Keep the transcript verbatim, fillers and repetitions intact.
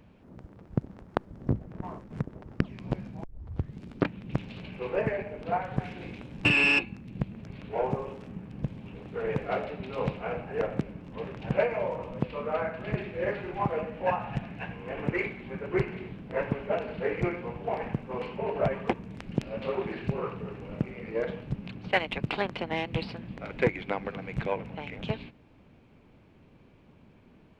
So there's the black machine. Well, I didn't know. I, yeah. Well, so that I'm ready to every one of them fly. And the beat with the breathing. That's what done. They do it before. So it's full right. That's what it works. Yes. Senator Clinton Anderson. I'll take his number and let me call him. Thank okay. you.